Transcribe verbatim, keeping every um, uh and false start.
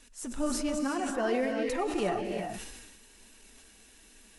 Suppose he is not a failure in Utopia.